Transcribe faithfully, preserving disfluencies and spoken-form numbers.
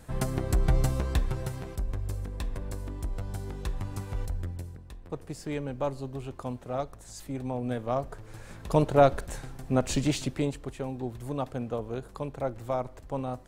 Podpisujemy bardzo duży kontrakt z firmą Newag. Kontrakt na trzydzieści pięć pociągów dwunapędowych, kontrakt wart ponad